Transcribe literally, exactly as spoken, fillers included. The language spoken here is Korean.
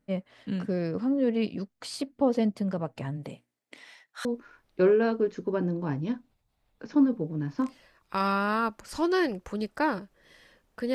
음. 그 확률이 육십 퍼센트인가 밖에 안 돼. 연락을 주고받는 거 아니야? 선을 보고 나서? 아, 선은 보니까